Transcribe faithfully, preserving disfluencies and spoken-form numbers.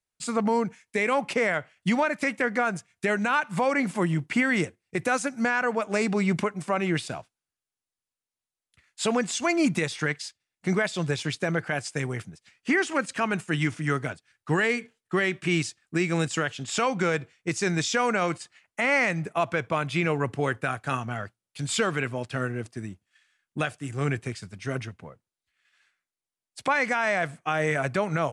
to the moon. They don't care. You want to take their guns. They're not voting for you, period. It doesn't matter what label you put in front of yourself. So in swingy districts, congressional districts, Democrats stay away from this. Here's what's coming for you for your guns. Great, great piece, legal insurrection. So good. It's in the show notes and up at Bongino Report dot com, our conservative alternative to the lefty lunatics at the Drudge Report. It's by a guy I've, I I don't know.